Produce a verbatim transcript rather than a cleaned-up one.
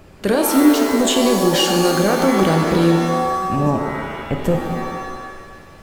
Раз юноши получили высшую награду Гран-при. Но это